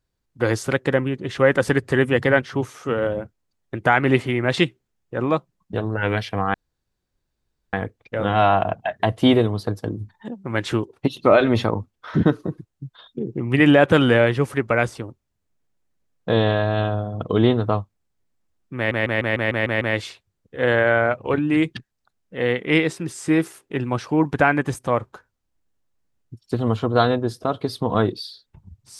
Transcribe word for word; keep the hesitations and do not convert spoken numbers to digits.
جهزت لك كده مي- شوية أسئلة تريفيا كده نشوف آه، أنت عامل إيه فيه. ماشي، يلا. يلا يا باشا معاك. يلا انا قتيل المسلسل ده. أما نشوف. مفيش سؤال مش هقول. مين اللي قتل جوفري براسيون؟ آه... قولينا طبعا. ما ما ما ما ما ما ما ماشي. آه، قول لي. آه، إيه اسم السيف المشهور بتاع نيد ستارك؟ السيف المشهور بتاع نيد ستارك اسمه ايس.